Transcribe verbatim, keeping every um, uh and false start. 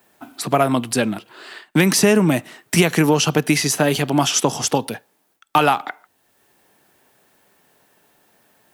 στο παράδειγμα του journal. Δεν ξέρουμε τι ακριβώς απαιτήσεις θα έχει από εμάς ο στόχος τότε. Αλλά